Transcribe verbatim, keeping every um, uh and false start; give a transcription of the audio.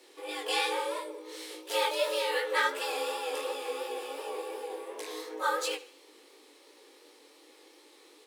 Won't you?